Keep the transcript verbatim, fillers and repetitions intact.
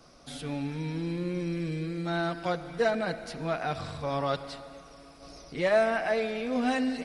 ما قدمت وأخرت. يا أيها